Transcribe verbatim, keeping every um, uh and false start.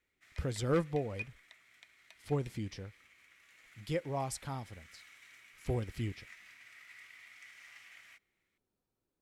preserve Boyd for the future, get Ross confidence for the future.